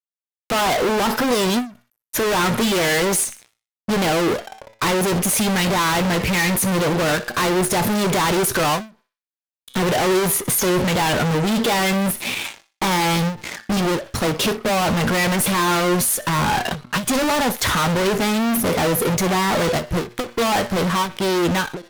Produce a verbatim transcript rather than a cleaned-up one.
But luckily, throughout the years, you know, I was able to see my dad. My parents made it work. I was definitely a daddy's girl. I would always stay with my dad on the weekends, and we would play kickball at my grandma's house. Uh, I did a lot of tomboy things. Like, I was into that. Like, I played football, I played hockey, not like